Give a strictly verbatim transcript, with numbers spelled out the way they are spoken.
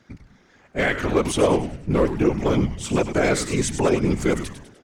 Air Calypso, North Dublin, slip past East Bladen fifth.